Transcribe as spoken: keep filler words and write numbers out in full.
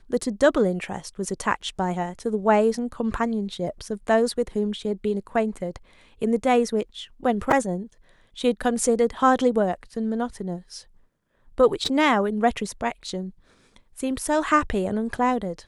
that a double interest was attached by her to the ways and companionships of those with whom she had been acquainted in the days which, when present, she had considered hardly worked and monotonous, but which now, in retrospection, seemed so happy and unclouded.